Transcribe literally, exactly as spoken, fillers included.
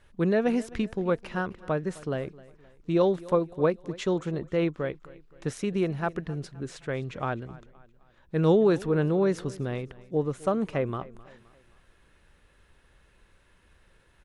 Whenever his people were camped by this lake, the old folk waked the children at daybreak to see the inhabitants of this strange island. And always when a noise was made, or the sun came up,